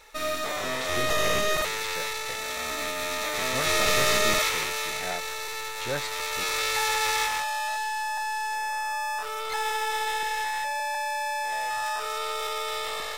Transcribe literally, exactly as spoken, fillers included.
Just